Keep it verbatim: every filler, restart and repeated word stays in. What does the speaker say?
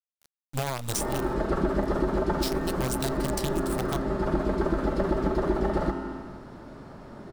More on this later. Treatment was then continued for